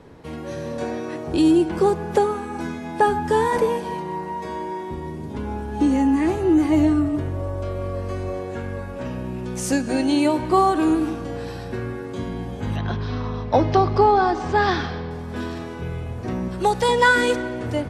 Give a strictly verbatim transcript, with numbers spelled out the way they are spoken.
いいことばかり言えないんだよ。すぐに怒る男はさ、モテないって